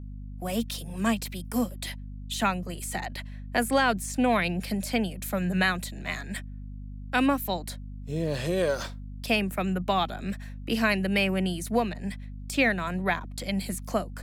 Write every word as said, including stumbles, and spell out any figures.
"Waking might be good," Shangli said, as loud snoring continued from the mountain man. A muffled, "Here, here," came from the bottom, behind the Meiwenese woman, Tiernan wrapped in his cloak.